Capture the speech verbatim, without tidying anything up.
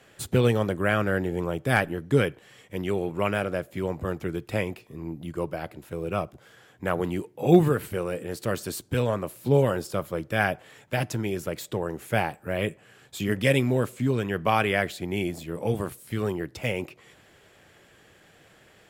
spilling on the ground or anything like that, you're good. And you'll run out of that fuel and burn through the tank, and you go back and fill it up. Now, when you overfill it and it starts to spill on the floor and stuff like that, that to me is like storing fat, right? So you're getting more fuel than your body actually needs. You're overfueling your tank.